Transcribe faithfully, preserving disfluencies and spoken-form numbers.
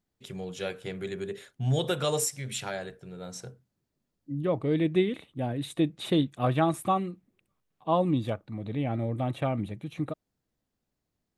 kim olacak hem böyle böyle moda galası gibi bir şey hayal ettim nedense. Yok öyle değil. Ya işte şey ajanstan almayacaktı modeli. Yani oradan çağırmayacaktı. Çünkü